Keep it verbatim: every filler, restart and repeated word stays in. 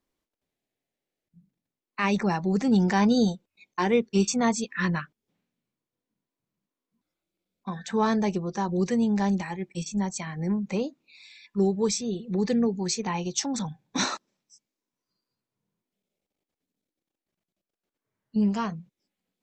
아, 이거야. 모든 인간이 나를 배신하지 않아. 어, 좋아한다기보다 모든 인간이 나를 배신하지 않음 대 로봇이, 모든 로봇이 나에게 충성. 인간,